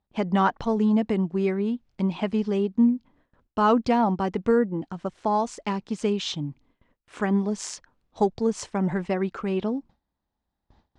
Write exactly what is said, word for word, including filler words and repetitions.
Had not Paulina been weary and heavy-laden, bowed down by the burden of a false accusation, friendless, hopeless from her very cradle?